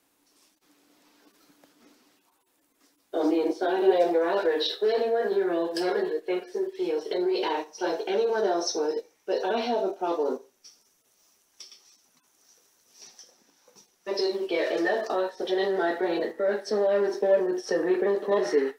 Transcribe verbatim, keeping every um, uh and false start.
On the inside, I am your average twenty-one-year-old woman who thinks and feels and reacts like anyone else would, but I have a problem. I didn't get enough oxygen in my brain at birth, so I was born with cerebral palsy.